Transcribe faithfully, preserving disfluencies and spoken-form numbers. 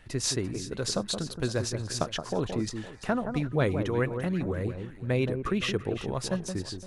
It is seized that a substance possessing such qualities cannot be weighed or in any way made appreciable to our senses.